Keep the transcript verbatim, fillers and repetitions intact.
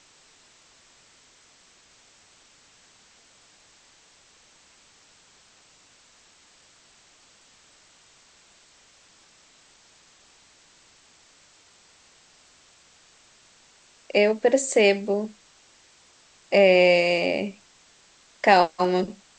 Eu percebo. É... Calma.